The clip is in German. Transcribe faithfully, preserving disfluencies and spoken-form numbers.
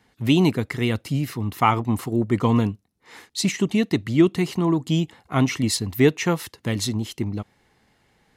weniger kreativ und farbenfroh begonnen. Sie studierte Biotechnologie, anschließend Wirtschaft, weil sie nicht im Labor